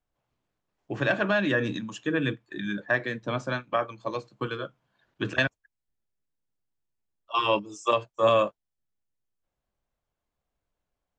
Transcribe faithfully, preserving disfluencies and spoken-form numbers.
وفي الاخر بقى يعني المشكله اللي بت... الحاجه انت مثلا بعد ما خلصت كل ده بتلاقي نفسك. اه بالظبط اه.